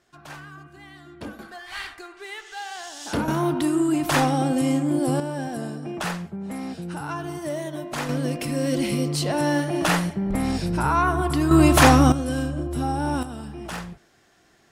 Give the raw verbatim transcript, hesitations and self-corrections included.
How do we fall in love? Harder than a bullet could hit ya. How do we fall